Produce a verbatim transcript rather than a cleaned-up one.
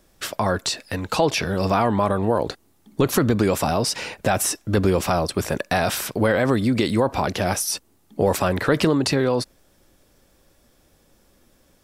art and culture of our modern world. Look for Bibliophiles, that's Bibliophiles with an F, wherever you get your podcasts, or find curriculum materials,